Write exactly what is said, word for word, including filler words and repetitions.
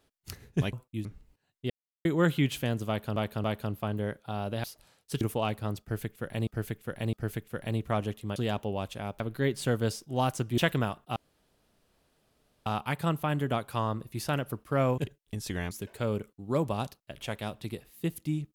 Like, using, yeah, we're huge fans of Icon, Icon, Icon Finder. Uh, they have such beautiful icons, perfect for any, perfect for any, perfect for any project you might. The Apple Watch app have a great service, lots of beauty. Check them out. Uh, uh, icon finder dot com. If you sign up for Pro, Instagram, the code ROBOT at checkout to get fifty